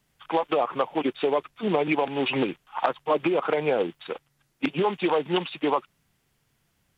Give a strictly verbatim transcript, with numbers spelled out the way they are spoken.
складах находятся вакцины, они вам нужны, а склады охраняются. Идемте возьмем себе вакцину.